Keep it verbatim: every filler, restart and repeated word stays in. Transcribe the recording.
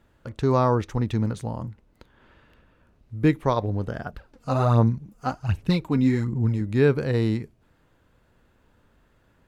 like two hours, twenty-two minutes long. Big problem with that. Um, I, I think when you when you give a